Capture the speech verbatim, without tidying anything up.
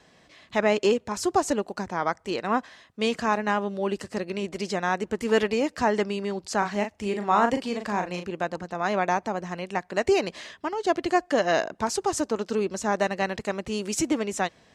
හැබැයි ඒ පසුපස ලොකු කතාවක් තියෙනවා. මේ කාරණාව මූලික කරගෙන ඉදිරි ජනාධිපතිවරණය කල් දැමීමේ උත්සාහයක් තියෙනවාද කියන කාරණේ පිළිබඳව තමයි වඩාත් අවධානයට ලක් කරලා තියෙන්නේ. මනෝජ් අපි ටිකක් පසුපස තොරතුරු විමසා දැනගන්නට කැමති විසි දෙවෙනි